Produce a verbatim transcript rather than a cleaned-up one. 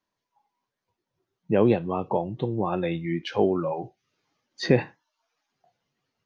有人話廣東話俚語粗魯，切